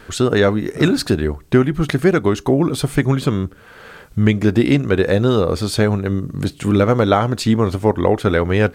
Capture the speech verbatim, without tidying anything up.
Og jeg elskede det jo. Det var lige pludselig fedt at gå i skole, og så fik hun ligesom minklet det ind med det andet, og så sagde hun, hvis du lader være med at larme timerne, så får du lov til at lave mere.